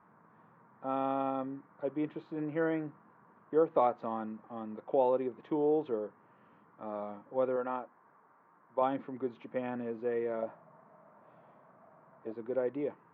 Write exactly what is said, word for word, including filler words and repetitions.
Um, I'd be interested in hearing your thoughts on, on the quality of the tools, or uh, whether or not buying from Goods Japan is a uh, is a good idea.